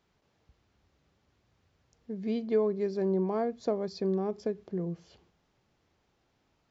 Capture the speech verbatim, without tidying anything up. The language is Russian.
видео где занимаются восемнадцать плюс